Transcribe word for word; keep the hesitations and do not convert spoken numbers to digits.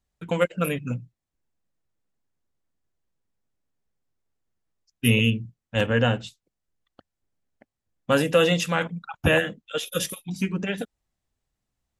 Conversando então. Sim, é verdade. Mas então a gente marca um café. Acho, acho que eu consigo terça.